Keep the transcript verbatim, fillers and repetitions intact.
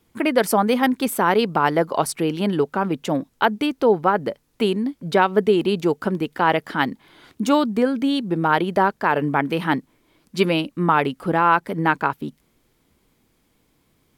ਅੰਕੜੇ ਦਰਸਾਉਂਦੇ ਹਨ ਕਿ ਸਾਰੇ ਬਾਲਗ ਆਸਟ੍ਰੇਲੀਅਨ ਲੋਕਾਂ ਵਿੱਚੋਂ ਅੱਧੇ ਤੋਂ ਵੱਧ ਤਿੰਨ ਜਾਂ ਵਧੇਰੇ ਜੋਖਮ ਦੇ ਕਾਰਕ ਹਨ ਜੋ ਦਿਲ ਦੀ ਬਿਮਾਰੀ ਦਾ ਕਾਰਨ ਬਣਦੇ ਹਨ, ਜਿਵੇਂ ਮਾੜੀ ਖੁਰਾਕ, ਨਾਕਾਫੀ